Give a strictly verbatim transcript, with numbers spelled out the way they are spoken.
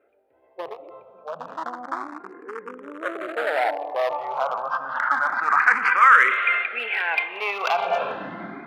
What did you, what did you, what did you say that? Well, you haven't listened to this episode. I'm sorry. We have new episodes.